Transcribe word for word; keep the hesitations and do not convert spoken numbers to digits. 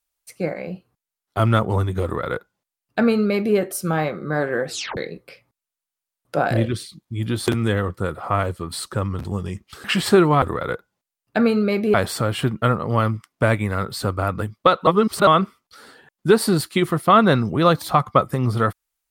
scary. I'm not willing to go to Reddit. I mean, maybe it's my murder streak, but you just you just in there with that hive of scum and villainy. Actually, so do I to Reddit. I mean, maybe I so I should. I don't know why I'm bagging on it so badly, but love them so on. This is Q for Fun, and we like to talk about things that are